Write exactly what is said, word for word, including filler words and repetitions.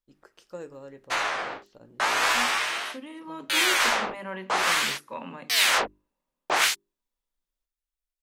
行く機会があればって言ってたんです。それはどうやって決められてるんですか？まあ